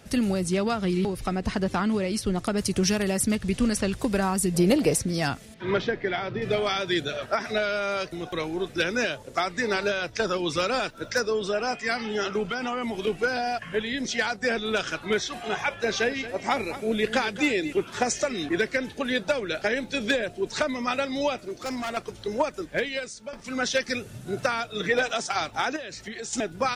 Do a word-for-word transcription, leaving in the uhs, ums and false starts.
الموازية وغيره وفق ما تحدث عنه رئيس نقابة تجار الأسماك بتونس الكبرى عز الدين القاسمي. المشاكل عديدة وعديدة، احنا ورد لهنا تعدينا على ثلاثة وزارات، ثلاثة وزارات يعني لبانة ويمغدوا فيها اللي يمشي يعديها للآخر، ما شفنا حتى شيء تحرك. واللي قاعدين خاصة إذا كانت تقول لي الدولة قيمة الذات وتخمم على المواطن وتخمم على قدرة المواطن هي السبب في المشاكل نتاع الغلاء الأسعار. علاش؟ في إسناد بعض